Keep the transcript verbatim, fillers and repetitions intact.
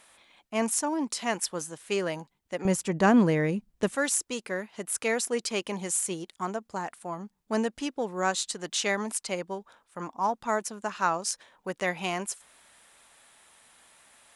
And so intense was the feeling that Mister Dunleary, the first speaker, had scarcely taken his seat on the platform when the people rushed to the chairman's table from all parts of the house with their hands